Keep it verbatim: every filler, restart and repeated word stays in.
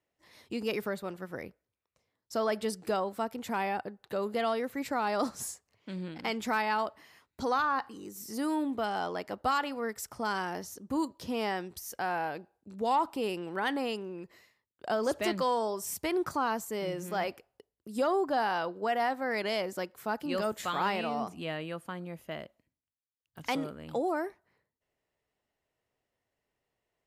You can get your first one for free. So like just go fucking try out, go get all your free trials mm-hmm. and try out Pilates, Zumba, like a bodyworks class, boot camps, uh, walking, running, ellipticals, spin, spin classes, mm-hmm. like yoga, whatever it is, like fucking you'll go find, try it all. Yeah, you'll find your fit. Absolutely. And, or